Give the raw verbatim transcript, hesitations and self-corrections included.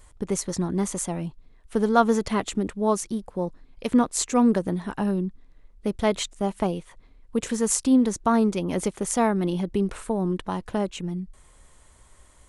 But this was not necessary, for the lover's attachment was equal, if not stronger than her own. They pledged their faith, which was esteemed as binding as if the ceremony had been performed by a clergyman.